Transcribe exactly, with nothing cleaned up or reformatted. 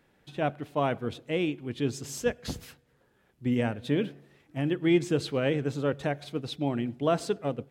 chapter five, verse eight, which is the sixth beatitude. And it reads this way. This is our text for this morning. Blessed are the